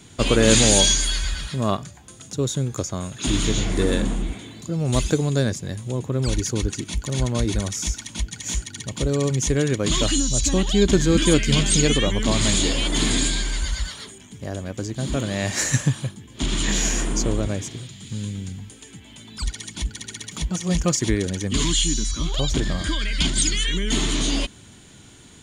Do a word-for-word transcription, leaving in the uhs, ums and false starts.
これもう今長春華さん引いてるんで、これもう全く問題ないですね。もうこれも理想的。このまま入れます。まあ、これを見せられればいいか。まあ、長級と上級は基本的にやることはあんま変わんないんで。いやでもやっぱ時間かかるね。しょうがないですけど。うん。ここはそこに倒してくれるよね、全部。倒してるかな。